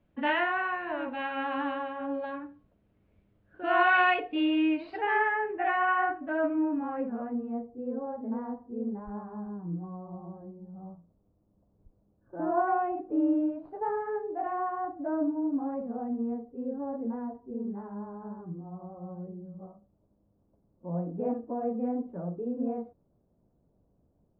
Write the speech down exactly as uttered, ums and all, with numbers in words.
давала. Хоть и швандра з дому мojho, nie si hodná syna mojho. Хоть ty švandra z domu mojho, nie si hodná syna mojho. Pôjdem, pôjdem, čo by neš